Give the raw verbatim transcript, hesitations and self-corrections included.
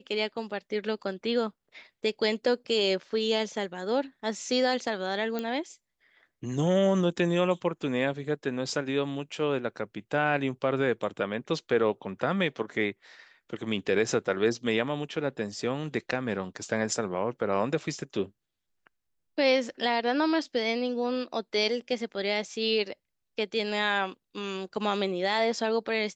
quería compartirlo contigo. Te cuento que fui a El Salvador. ¿Has ido a El Salvador alguna vez? No, no he tenido la oportunidad, fíjate, no he salido mucho de la capital y un par de departamentos, pero contame porque, porque me interesa, tal vez me llama mucho la atención de Cameron, que está en El Salvador, pero ¿a dónde fuiste tú? Pues la verdad no me hospedé en ningún hotel que se podría decir que tenga mm, como amenidades o algo por el